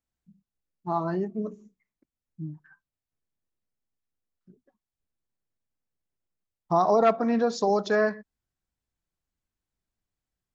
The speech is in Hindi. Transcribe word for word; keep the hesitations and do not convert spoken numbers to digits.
हाँ ये तो। हाँ और अपनी जो सोच है।